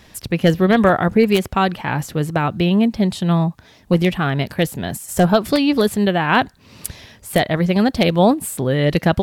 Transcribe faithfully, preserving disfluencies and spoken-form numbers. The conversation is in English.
because remember, our previous podcast was about being intentional with your time at Christmas. So hopefully you've listened to that, set everything on the table, slid a couple